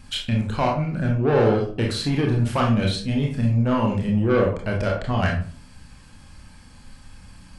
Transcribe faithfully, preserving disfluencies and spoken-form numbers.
in cotton and wool exceeded in fineness anything known in Europe at that time.